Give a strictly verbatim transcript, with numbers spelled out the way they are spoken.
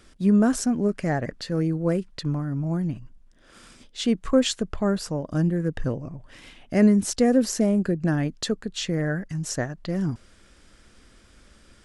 You mustn't look at it till you wake tomorrow morning." She pushed the parcel under the pillow, and instead of saying good night, took a chair and sat down.